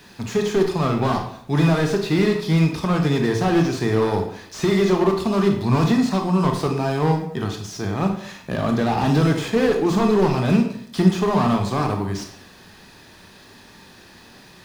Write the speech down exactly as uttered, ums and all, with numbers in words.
최초의 터널과 우리나라에서 제일 긴 터널 등에 대해서 알려주세요. 세계적으로 터널이 무너진 사고는 없었나요? 이러셨어요. 예, 언제나 안전을 최우선으로 하는 김초롱 아나운서 알아보겠습니다.